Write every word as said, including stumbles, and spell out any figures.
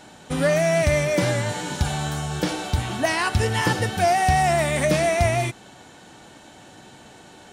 Laughing at the